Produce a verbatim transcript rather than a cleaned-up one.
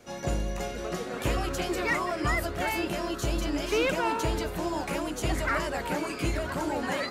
Can we change a rule and laws of person? Can we change a nation? Can we change a fool? Can we change the weather? Can we keep it cool?